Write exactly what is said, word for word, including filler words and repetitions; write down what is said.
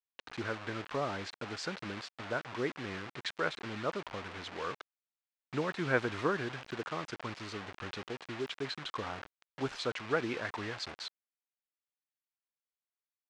to have been apprised of the sentiments of that great man expressed in another part of his work, nor to have adverted to the consequences of the principle to which they subscribe with such ready acquiescence.